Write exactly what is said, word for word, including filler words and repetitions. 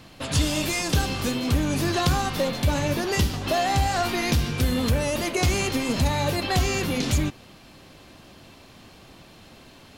Jig is up, the news is out, they finally found it. The renegade, we had it made, we treat